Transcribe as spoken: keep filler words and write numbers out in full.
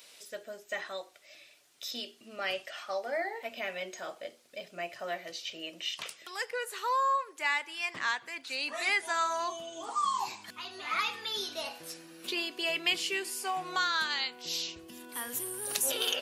It's supposed to help keep my color. I can't even tell if, it, if my color has changed. Look who's home! Daddy and Ate J Bizzle! I, I made it! J B, I miss you so much!